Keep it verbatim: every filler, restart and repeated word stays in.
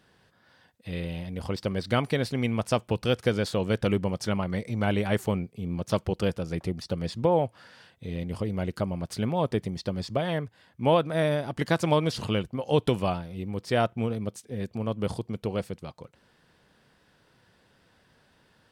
אני יכול להשתמש גם כן, יש לי מין מצב פורטרט כזה שעובד תלוי במצלמה, אם היה לי אייפון עם מצב פורטרט אז הייתי משתמש בו, אני יכול, אם היה לי כמה מצלמות הייתי משתמש בהם, מאוד, אפליקציה מאוד משוכללת, מאוד טובה, היא מוציאה תמונות באיכות מטורפת והכל.